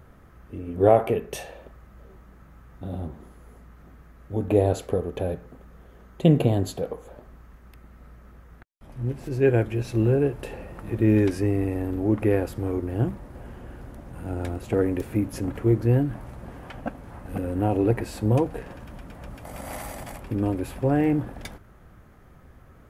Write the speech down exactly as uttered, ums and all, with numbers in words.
the rocket uh, wood gas prototype tin can stove. And this is it. I've just lit it. It is in wood gas mode now. Uh, starting to feed some twigs in. Uh, not a lick of smoke. Humongous flame.